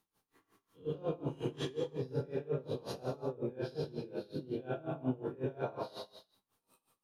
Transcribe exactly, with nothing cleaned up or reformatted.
La construcció és de pedra totxada de diverses mides, lligada amb morter de carrasco.